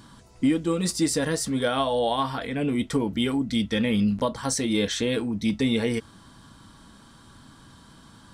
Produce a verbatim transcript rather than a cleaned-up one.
iyo doonistiisa rasmiga ah oo ah inaanu Itoobiya u diidanayn bad hase yeeshee uu diidan yahay